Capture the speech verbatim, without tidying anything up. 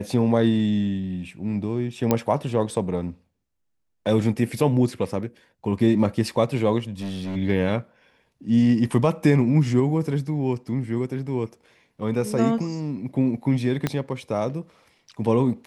Tinha mais um, dois, tinha mais quatro jogos sobrando. Aí eu juntei, fiz uma múltipla, sabe? Coloquei, marquei esses quatro jogos de, de ganhar e, e foi batendo um jogo atrás do outro, um jogo atrás do outro. Eu ainda saí Nossa. com, com, com o dinheiro que eu tinha apostado, com o valor